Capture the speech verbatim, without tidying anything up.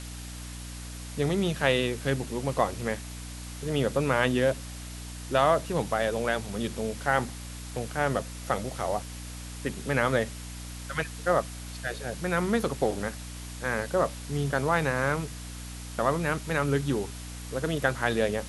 ยังไม่มีใครเคยบุกรุกมาก่อนใช่ไหมก็จะมีแบบต้นไม้เยอะแล้วที่ผมไปโรงแรมผมมันอยู่ตรงข้ามตรงข้ามแบบฝั่งภูเขาอะติดแม่น้ำเลยแล้วแม่น้ำก็แบบใช่ใช่แม่น้ำไม่สกปรกนะอ่าก็แบบมีการว่ายน้ำแต่ว่าแม่น้ำแม่น้ำลึกอยู่แล้วก็มีการพายเรืออย่างเงี้ย